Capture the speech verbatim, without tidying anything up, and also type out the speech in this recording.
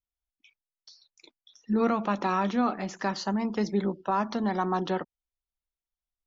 L'uropatagio è scarsamente sviluppato nella maggior